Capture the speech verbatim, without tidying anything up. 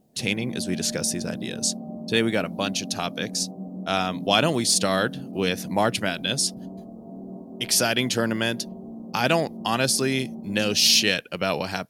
entertaining as we discuss these ideas. Today we got a bunch of topics. Um, why don't we start with March Madness? Exciting tournament. I don't honestly know shit about what happened